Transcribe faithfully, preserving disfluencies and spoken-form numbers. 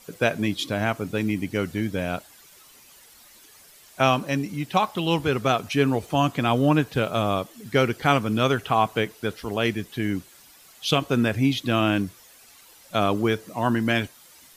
that that needs to happen, they need to go do that. Um, and you talked a little bit about General Funk, and I wanted to uh, go to kind of another topic that's related to something that he's done uh, with Army Man-